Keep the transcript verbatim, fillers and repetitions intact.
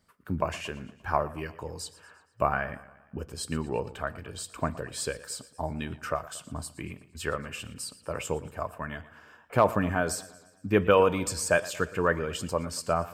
combustion powered vehicles by, with this new rule, the target is twenty thirty-six. All new trucks must be zero emissions that are sold in California. California has the ability to set stricter regulations on this stuff.